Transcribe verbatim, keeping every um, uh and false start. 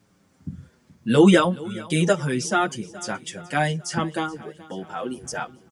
老友唔記得去沙田澤祥街參加緩步跑練習